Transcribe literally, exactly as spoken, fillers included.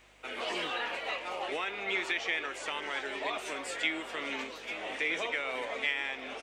One musician or songwriter influenced you from days ago, and